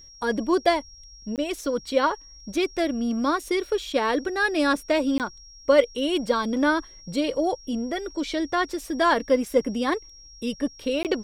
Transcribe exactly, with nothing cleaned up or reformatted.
अद्भुत ऐ! में सोचेआ जे तरमीमां सिर्फ शैल बनाने आस्तै हियां, पर एह् जानना जे ओह् इंधन कुशलता च सुधार करी सकदियां न, इक खेढ!